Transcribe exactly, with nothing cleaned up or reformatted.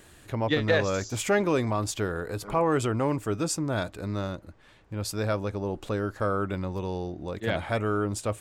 come up yes. and they're like, the Strangling Monster, its powers are known for this and that, and the, you know, so they have like a little player card and a little like yeah. kind of header and stuff